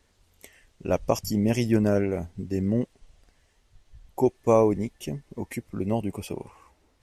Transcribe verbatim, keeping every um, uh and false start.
La partie méridionale des monts Kopaonik occupe le nord du Kosovo.